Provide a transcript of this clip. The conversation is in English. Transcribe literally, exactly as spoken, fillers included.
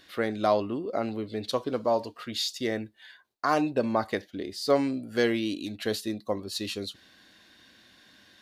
friend Laulu, and we've been talking about the Christian and the marketplace. Some very interesting conversations.